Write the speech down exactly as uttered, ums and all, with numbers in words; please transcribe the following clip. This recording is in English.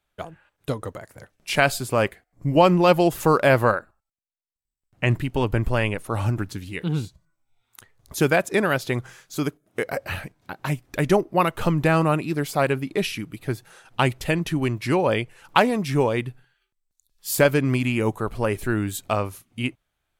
John, don't go back there. Chess is like one level forever. And people have been playing it for hundreds of years. Mm-hmm. So that's interesting. So the I, I, I don't want to come down on either side of the issue because I tend to enjoy, I enjoyed seven mediocre playthroughs of